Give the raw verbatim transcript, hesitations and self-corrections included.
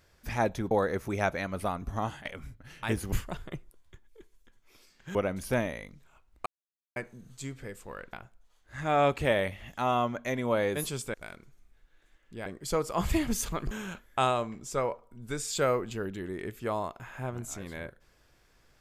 had to, or if we have Amazon Prime. Is Prime. What I'm saying. I do pay for it. Yeah. Okay. Um. Anyways. Interesting then. Yeah. So it's on Amazon. Um. So this show, Jury Duty, if y'all haven't seen it,